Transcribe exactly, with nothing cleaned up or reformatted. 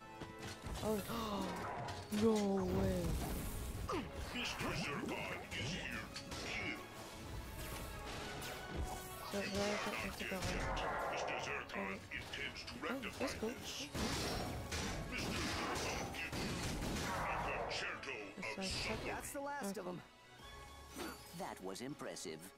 Oh, no way. Mister Zurkon is here. So, where is Mister Zurkon intends to rectify oh, this. Mister Zurkon gives you a concerto of songs. That's the last okay. of them. That was impressive.